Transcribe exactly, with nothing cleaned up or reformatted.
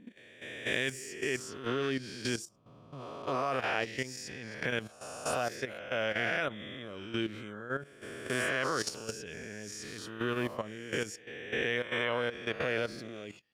it's it's really just a lot of hijinks and kind of classic uh, kind of you know lewd humor. It's never explicit. It's it's really funny because they they, always, they play it up to me like